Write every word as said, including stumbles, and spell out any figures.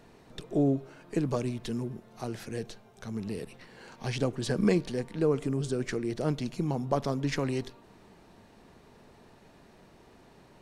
u il-baritonu Alfred Camilleri. Għax dawk li semmejtlek l-ewwel kienu żewġ xogħlijiet antiki, ma mbagħad għandi xogħlijiet